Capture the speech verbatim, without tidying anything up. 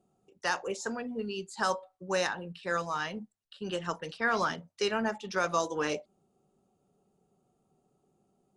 That way, someone who needs help way out in Caroline can get help in Caroline. They don't have to drive all the way.